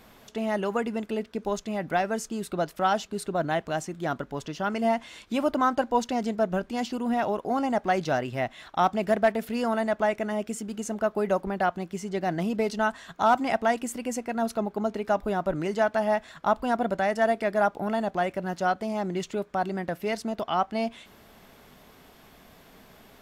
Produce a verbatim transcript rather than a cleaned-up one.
हैं, lower division clerk की पोस्टें हैं, ड्राइवर्स की, उसके बाद फ्राश की, उसके बाद नायब कासिद की यहाँ पर पोस्टें शामिल हैं। ये वो तमाम तर पोस्टें हैं जिन पर भर्तियां शुरू हैं और ऑनलाइन अप्लाई जारी है। आपने घर बैठे फ्री ऑनलाइन अप्लाई करना है, किसी भी किस्म का कोई डॉक्यूमेंट आपने किसी जगह नहीं भेजना। आपने अप्लाई किस तरीके से करना है उसका मुकम्मल तरीका आपको यहाँ पर मिल जाता है। आपको यहाँ पर बताया जा रहा है कि अगर आप ऑनलाइन अप्लाई करना चाहते हैं मिनिस्ट्री ऑफ पार्लियामेंट अफेयर्स में, तो आपने